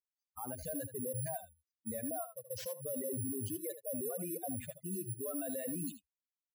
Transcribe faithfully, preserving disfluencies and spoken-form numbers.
على خانة الإرهاب، لأنها تتصدى لأيديولوجية الولي الفقيه وملاليه